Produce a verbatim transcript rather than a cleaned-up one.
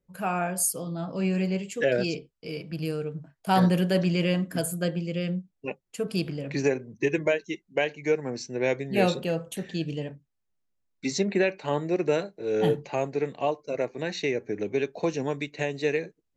Kars ona. O yöreleri çok Evet. iyi e, biliyorum. Evet. Tandırı da bilirim, kazı da bilirim. Çok iyi bilirim. Güzel. Dedim belki belki görmemişsindir veya Yok bilmiyorsun. yok, çok iyi bilirim. Bizimkiler tandırda Heh, e, tandırın alt tarafına şey yapıyorlar. Böyle kocaman bir tencere